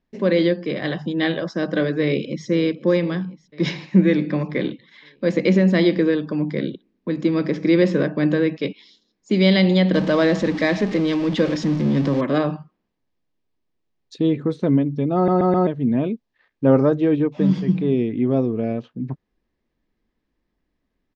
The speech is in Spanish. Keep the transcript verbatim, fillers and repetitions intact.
por ello que a la final, o sea, a través de ese poema, del como que el, o ese, ese ensayo que es el, como que el último que escribe, se da cuenta de que si bien la niña trataba de acercarse, tenía mucho resentimiento guardado. Sí, justamente. No, no, no, no, al final, la verdad yo, yo pensé que iba a durar un